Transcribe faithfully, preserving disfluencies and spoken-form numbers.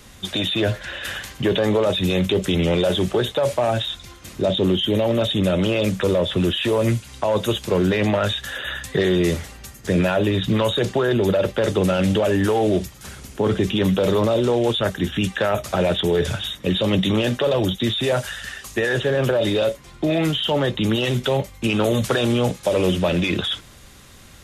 Justicia, yo tengo la siguiente opinión. La supuesta paz, la solución a un hacinamiento, la solución a otros problemas eh, penales, no se puede lograr perdonando al lobo, porque quien perdona al lobo sacrifica a las ovejas. El sometimiento a la justicia debe ser en realidad un sometimiento y no un premio para los bandidos.